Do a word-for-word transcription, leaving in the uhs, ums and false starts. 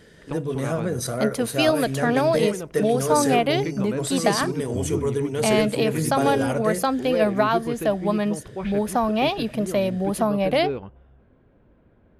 And to feel maternal is 모성애를 느끼다. And if someone or something arouses a woman's 모성애, you can say 모성애를